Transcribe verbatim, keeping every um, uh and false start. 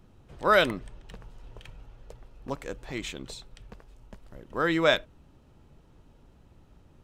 We're in. Look at patient. Alright, where are you at?